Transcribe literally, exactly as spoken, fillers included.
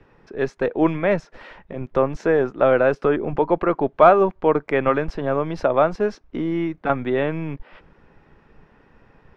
este, un mes. Entonces, la verdad estoy un poco preocupado porque no le he enseñado mis avances y también